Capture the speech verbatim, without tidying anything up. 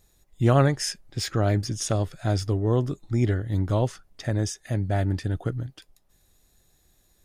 Yonex describes itself as the world leader in golf, tennis, and badminton equipment.